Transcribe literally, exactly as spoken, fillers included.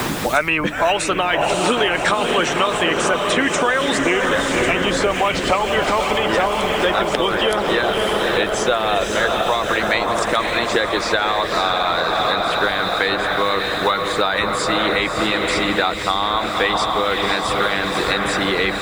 Well, I mean, Austin and I really accomplished nothing except two trails, dude. Thank you so much. Tell them your company. Tell them they can book you. Yeah, it's uh, American Property Maintenance Company. Check us out. Uh, Instagram, Facebook, website, N C A P M C dot com. Facebook and Instagram, N C A P M C.